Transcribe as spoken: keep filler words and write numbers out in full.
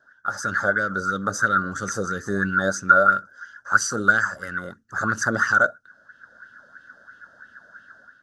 احسن حاجه بالذات مثلا مسلسل زي سيد الناس ده، حاسه اللي يعني محمد سامي حرق.